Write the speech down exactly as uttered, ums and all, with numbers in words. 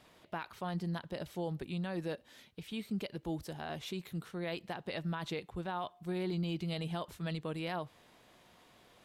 back, finding that bit of form. But you know that if you can get the ball to her, she can create that bit of magic without really needing any help from anybody else.